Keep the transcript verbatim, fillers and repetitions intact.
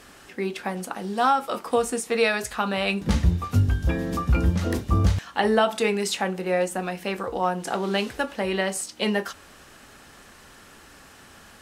Three trends I love. Of course this video is coming. I love doing these trend videos, they're my favourite ones. I will link the playlist in the